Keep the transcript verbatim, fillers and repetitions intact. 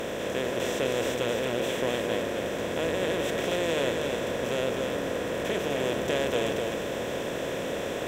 It's just, uh, it's frightening. It is clear that people were dead.